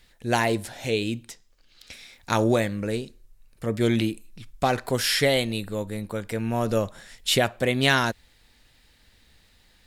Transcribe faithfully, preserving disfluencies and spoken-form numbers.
Live Aid a Wembley, proprio lì, il palcoscenico che in qualche modo ci ha premiato.